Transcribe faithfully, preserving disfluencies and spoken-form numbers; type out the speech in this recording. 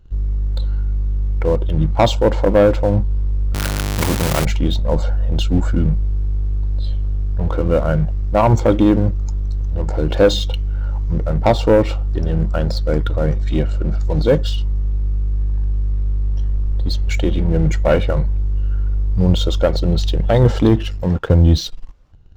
dort in die Passwortverwaltung und drücken anschließend auf Hinzufügen. Nun können wir einen Namen vergeben, in dem Fall Test, und ein Passwort. Wir nehmen eins, zwei, drei, vier, fünf und sechs. Dies bestätigen wir mit Speichern. Nun ist das Ganze im System eingepflegt und wir können dies